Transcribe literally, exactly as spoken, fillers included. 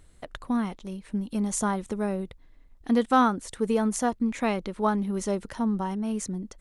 leapt quietly from the inner side of the road, and advanced with the uncertain tread of one who is overcome by amazement.